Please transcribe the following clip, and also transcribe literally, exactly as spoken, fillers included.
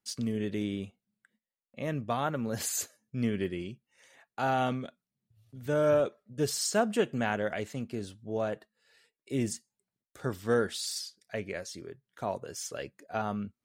nudity and bottomless nudity. Um, the the subject matter, I think, is what is perverse, I guess you would call this. Like, um,